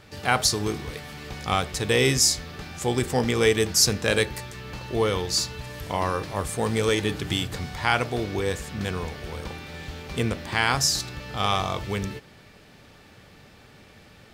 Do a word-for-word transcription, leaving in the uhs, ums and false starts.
Absolutely. Uh, today's fully formulated synthetic oils are, are formulated to be compatible with mineral oil. In the past, uh, when